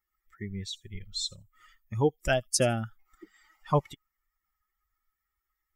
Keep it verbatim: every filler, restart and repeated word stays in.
previous videos. So I hope that uh, helped you.